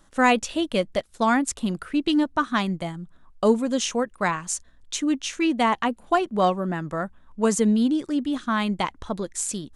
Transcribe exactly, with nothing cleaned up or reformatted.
for I take it that Florence came creeping up behind them, over the short grass, to a tree that I quite well remember was immediately behind that public seat